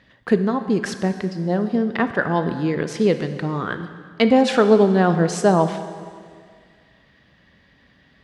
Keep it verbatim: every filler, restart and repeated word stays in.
could not be expected to know him after all the years he had been gone. And as for little Nell herself,